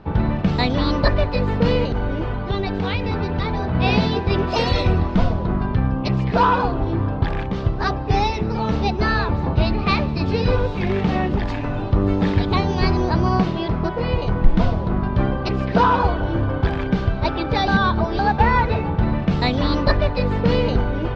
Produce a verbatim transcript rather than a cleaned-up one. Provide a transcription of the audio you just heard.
I mean, look at this thing. When I tried it, it not anything changed. It's cold. A big long Vietnam. It has the juice. I can't imagine a more beautiful thing. It's cold. I can tell you all about it. I mean, look at this thing.